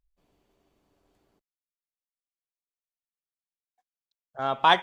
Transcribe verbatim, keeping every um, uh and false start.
part